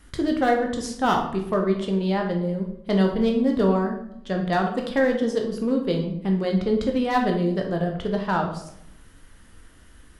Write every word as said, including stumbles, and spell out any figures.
to the driver to stop before reaching the avenue, and opening the door, jumped out of the carriage as it was moving and went into the avenue that led up to the house.